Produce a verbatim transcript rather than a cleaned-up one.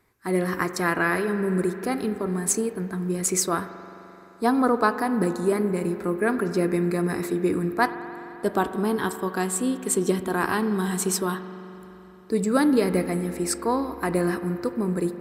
adalah acara yang memberikan informasi tentang beasiswa, yang merupakan bagian dari program kerja B E M Gama F I B Unpad, Departemen Advokasi Kesejahteraan Mahasiswa. Tujuan diadakannya Visco adalah untuk memberikan